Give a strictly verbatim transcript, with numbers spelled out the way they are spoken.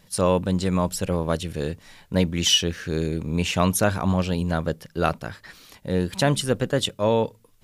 co będziemy obserwować w najbliższych miesiącach, a może i nawet latach. Chciałem Cię zapytać o